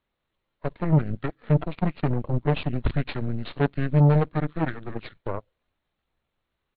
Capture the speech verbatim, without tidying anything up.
Attualmente è in costruzione un complesso di uffici amministrativi nella periferia della città.